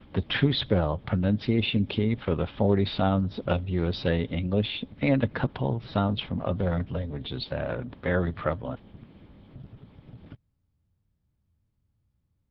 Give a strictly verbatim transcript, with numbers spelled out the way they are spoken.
the TruSpell pronunciation key for the forty sounds of U S A English, and a couple sounds from other languages that are very prevalent.